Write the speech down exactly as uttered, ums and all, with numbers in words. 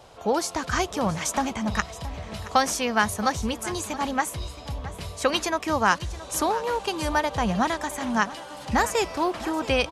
こうした快挙を成し遂げたのか。今週はその秘密に迫ります。初日の今日は創業家に生まれた山中さんがなぜ東京で